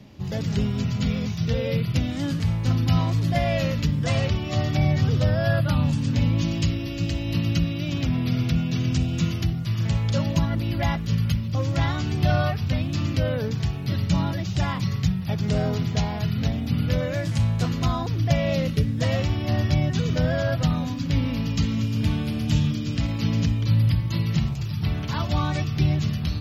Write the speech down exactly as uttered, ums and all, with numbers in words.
That leaves me shaking. Come on, baby, lay a little love on me. Don't wanna be wrapped around your fingers. Just wanna shot at love that lingers. Come on, baby, lay a little love on me. I wanna kiss